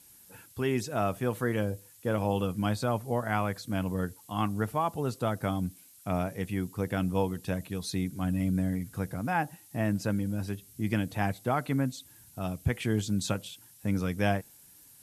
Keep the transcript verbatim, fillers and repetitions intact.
please uh, feel free to get a hold of myself or Alex Mandelberg on Riffopolis dot com. Uh, if you click on Vulgar Tech, you'll see my name there. You can click on that and send me a message. You can attach documents, uh, pictures, and such things like that.